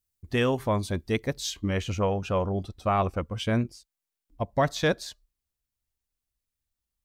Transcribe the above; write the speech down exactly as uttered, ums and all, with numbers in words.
deel van zijn tickets, meestal zo, zo rond de twaalf procent, apart zet.